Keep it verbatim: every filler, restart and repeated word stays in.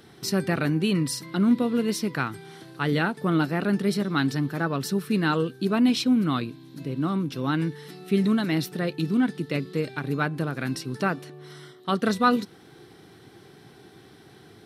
A terra endins, en un poble de secà. Allà, quan la guerra entre germans encarava el seu final, hi va néixer un noi, de nom Joan, fill d'una mestra i d'un arquitecte arribat de la gran ciutat. El trasbals